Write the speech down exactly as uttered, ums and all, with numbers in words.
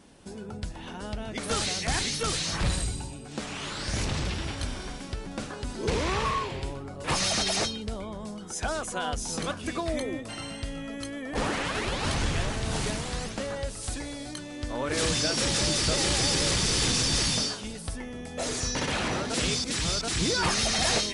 さあさあしまってこう。俺を出す気にした。